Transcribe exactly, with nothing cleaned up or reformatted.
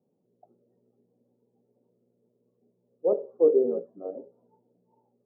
What's for dinner tonight?